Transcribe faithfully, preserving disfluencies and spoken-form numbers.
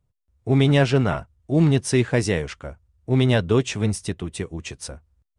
У меня жена, умница и хозяюшка, у меня дочь в институте учится.